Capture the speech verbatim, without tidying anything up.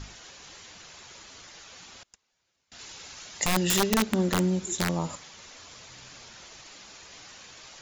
как живет магомед салах.